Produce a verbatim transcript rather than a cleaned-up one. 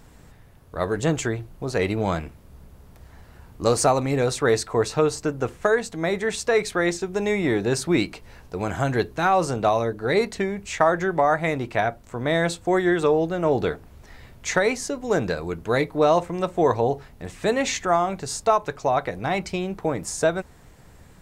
Robert Gentry was eighty-one. Los Alamitos Racecourse hosted the first major stakes race of the new year this week, the one hundred thousand dollar Grade two Charger Bar Handicap for mares four years old and older. Trace of Linda would break well from the four-hole and finish strong to stop the clock at nineteen point seven.